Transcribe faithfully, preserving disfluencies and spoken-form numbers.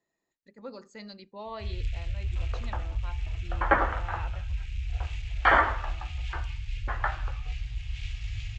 perché poi col senno di poi eh, noi di vaccini abbiamo fatti, eh, abbiamo